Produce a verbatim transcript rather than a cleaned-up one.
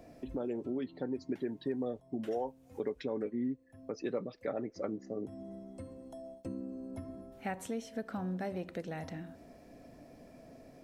Ich mal in Ruhe, ich kann jetzt mit dem Thema Humor oder Clownerie, was ihr da macht, gar nichts anfangen. Herzlich willkommen bei Wegbegleiter.